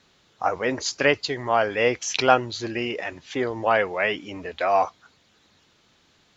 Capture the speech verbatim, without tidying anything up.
I went stretching my legs clumsily and feel my way in the dark.